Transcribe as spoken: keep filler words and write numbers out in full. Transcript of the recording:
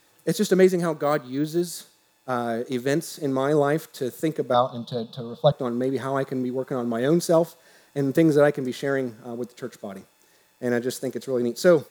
It's just amazing how God uses uh, events in my life to think about and to, to reflect on maybe how I can be working on my own self and things that I can be sharing uh, with the church body. And I just think it's really neat. So